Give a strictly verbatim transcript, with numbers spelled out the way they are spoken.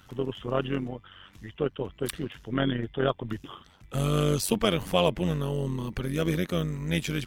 dobro surađujemo i to je to, to je ključ. Po meni je to jako bitno. Uh, super, hvala puno na ovom, ja bih rekao, neću reći